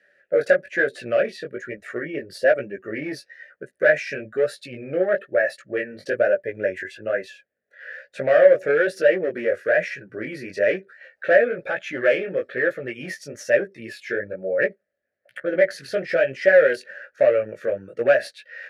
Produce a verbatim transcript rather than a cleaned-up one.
Those temperatures tonight are between three and seven degrees, with fresh and gusty northwest winds developing later tonight. Tomorrow, Thursday, will be a fresh and breezy day. Cloud and patchy rain will clear from the east and southeast during the morning, with a mix of sunshine and showers following from the west.